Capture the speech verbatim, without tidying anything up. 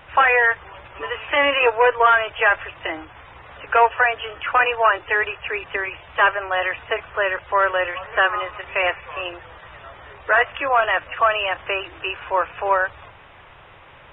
fire in the vicinity of Woodlawn and Jefferson. To go for engine twenty-one, thirty-three, thirty-seven, ladder six, ladder four, ladder seven is the fast team. Rescue one F twenty, F eight, B forty-four.